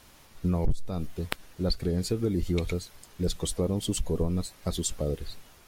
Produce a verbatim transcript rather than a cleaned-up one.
No obstante, las creencias religiosas les costaron sus coronas a sus padres.